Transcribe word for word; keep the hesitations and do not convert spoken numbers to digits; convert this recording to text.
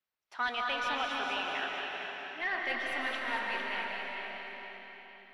Tanya, thanks so much for being here. Yeah, thank you so much for having me today.